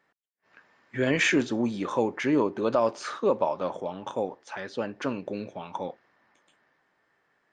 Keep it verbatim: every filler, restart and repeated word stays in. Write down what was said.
元世祖以后只有得到册宝的皇后才算正宫皇后。